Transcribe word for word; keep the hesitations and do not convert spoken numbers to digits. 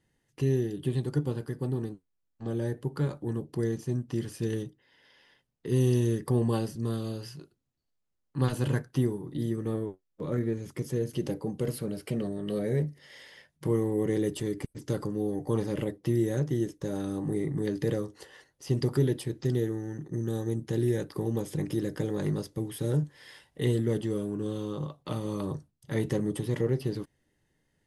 Que yo siento que pasa que cuando uno entra en una mala época, uno puede sentirse eh, como más, más, más reactivo y uno hay veces que se desquita con personas que no, no debe por el hecho de que está como con esa reactividad y está muy, muy alterado. Siento que el hecho de tener un- una mentalidad como más tranquila, calmada y más pausada eh, lo ayuda a uno a, a a evitar muchos errores y eso.